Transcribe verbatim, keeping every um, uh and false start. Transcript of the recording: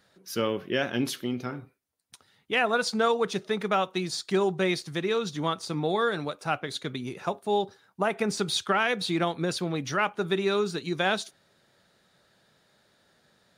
So yeah, and screen time. Yeah, let us know what you think about these skill-based videos. Do you want some more, and what topics could be helpful? Like and subscribe so you don't miss when we drop the videos that you've asked.